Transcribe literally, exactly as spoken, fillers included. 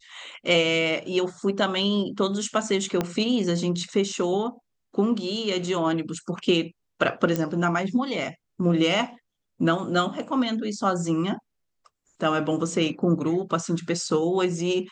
É, e eu fui também, todos os passeios que eu fiz, a gente fechou com guia de ônibus, porque, pra, por exemplo, ainda mais mulher. Mulher, não, não recomendo ir sozinha, então é bom você ir com um grupo assim de pessoas e